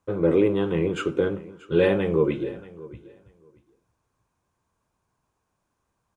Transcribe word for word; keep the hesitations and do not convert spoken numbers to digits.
Ondoren Berlinen egin zuten lehenengo bilera.